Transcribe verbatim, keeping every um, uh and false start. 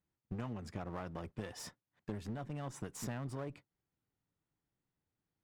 No one's got a ride like this. There's nothing else that sounds like